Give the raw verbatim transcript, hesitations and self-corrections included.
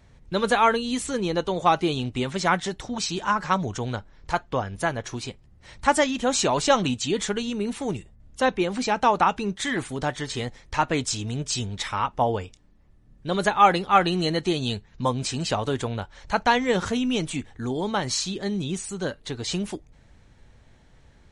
那么在二零一四年的动画电影《蝙蝠侠之突袭阿卡姆》中呢，他短暂的出现，他在一条小巷里劫持了一名妇女，在蝙蝠侠到达并制服他之前，他被几名警察包围。那么在二零二零年的电影《猛禽小队》中呢，他担任黑面具罗曼西恩尼斯的这个心腹。